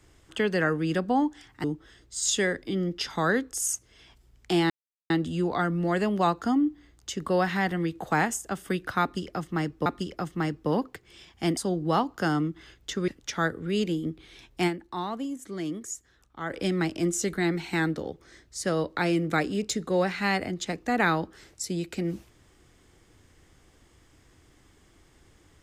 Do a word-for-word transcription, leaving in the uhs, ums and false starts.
that are readable and certain charts, and, and you are more than welcome to go ahead and request a free copy of my book, copy of my book, and so welcome to re- chart reading. And all these links are in my Instagram handle, so I invite you to go ahead and check that out so you can